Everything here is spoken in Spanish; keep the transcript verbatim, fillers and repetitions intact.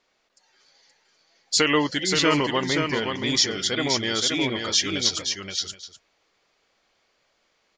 Se lo utiliza, Se lo normalmente, utiliza normalmente al inicio de ceremonias y en ocasiones. ocasiones